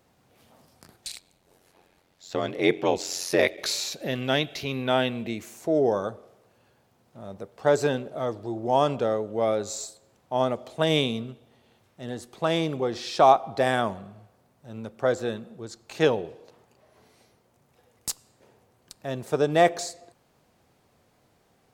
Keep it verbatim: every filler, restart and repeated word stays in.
So on April sixth, in nineteen ninety-four, uh, the president of Rwanda was on a plane, and his plane was shot down, and the president was killed. And for the next